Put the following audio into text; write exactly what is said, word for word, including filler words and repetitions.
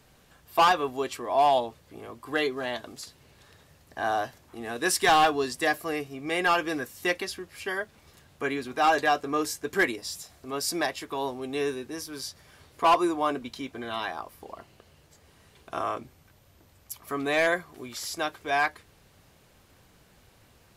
five of which were all, you know, great rams. Uh, you know, this guy was definitely, he may not have been the thickest for sure, but he was without a doubt the most, the prettiest, the most symmetrical, and we knew that this was probably the one to be keeping an eye out for. Um, from there, we snuck back